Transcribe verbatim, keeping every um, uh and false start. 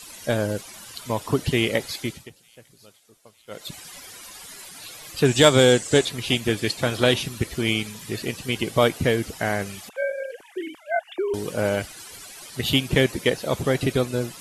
uh, more quickly execute a different set of logical constructs. So the Java virtual machine does this translation between this intermediate bytecode and uh, machine code that gets operated on the